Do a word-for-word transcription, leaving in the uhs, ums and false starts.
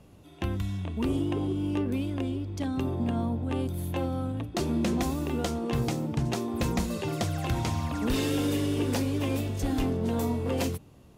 We really don't know, wait for tomorrow. We really don't know, wait